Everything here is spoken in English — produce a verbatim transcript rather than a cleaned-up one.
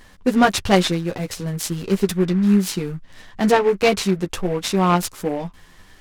With much pleasure, your Excellency, if it would amuse you, and I will get you the torch you ask for.